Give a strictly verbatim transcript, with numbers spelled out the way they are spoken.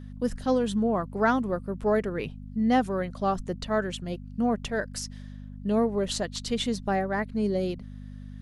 with colors more, groundwork or broidery, never in cloth that Tartars make, nor Turks, nor were such tissues by Arachne laid.